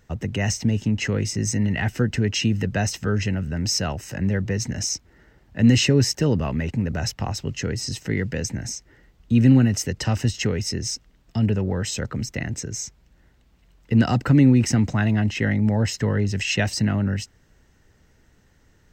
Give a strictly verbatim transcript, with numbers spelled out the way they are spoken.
The guest making choices in an effort to achieve the best version of themselves and their business. And this show is still about making the best possible choices for your business, even when it's the toughest choices under the worst circumstances. In the upcoming weeks, I'm planning on sharing more stories of chefs and owners